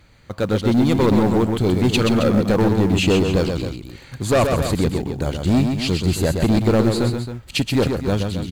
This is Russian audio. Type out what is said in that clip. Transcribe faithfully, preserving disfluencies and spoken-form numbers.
Пока дождей не было, но вот вечером метеорологи обещают дожди. Завтра в среду дожди, шестьдесят три градуса, в четверг дожди,